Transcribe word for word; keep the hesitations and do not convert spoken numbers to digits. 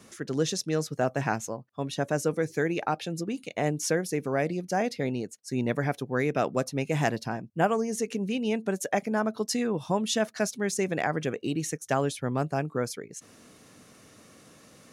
for delicious meals without the hassle. Home Chef has over thirty options a week and serves a variety of dietary needs, so you never have to worry about what to make ahead of time. Not only is it convenient, but it's economical too. Home Chef customers save an average of eighty-six dollars per month on groceries.